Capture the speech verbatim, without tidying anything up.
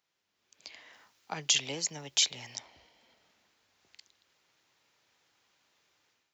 от железного члена